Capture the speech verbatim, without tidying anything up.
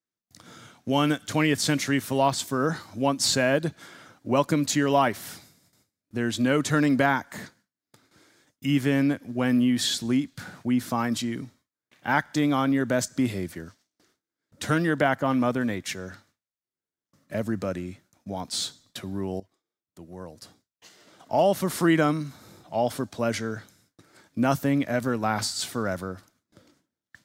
One twentieth century philosopher once said, "Welcome to your life. There's no turning back. Even when you sleep, we find you acting on your best behavior. Turn your back on Mother Nature. Everybody wants to rule the world. All for freedom, all for pleasure. Nothing ever lasts forever.